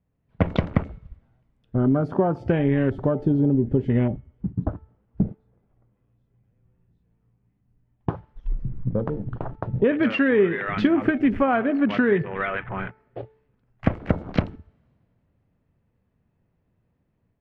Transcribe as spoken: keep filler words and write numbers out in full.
Alright, my squad's staying here. Squad two is going to be pushing out. Infantry! two fifty-five, infantry! Rally point.